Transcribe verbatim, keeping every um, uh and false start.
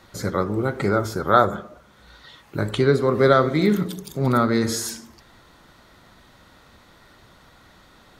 La cerradura queda cerrada. La quieres volver a abrir una vez